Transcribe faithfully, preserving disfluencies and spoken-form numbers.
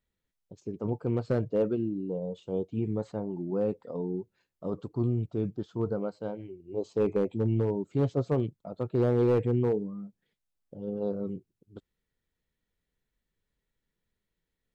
بس انت ممكن مثلا تقابل آه، شياطين مثلا جواك، او او تكون طيب سودا مثلا. ناس رجعت منه، في ناس اصلا اعتقد يعني رجعت منه. آه،